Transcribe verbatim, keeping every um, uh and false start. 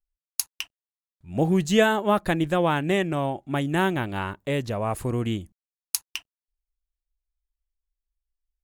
Mũhunjia wa kanitha wa Neno Maina Ng'ang'a enja wa bũrũri.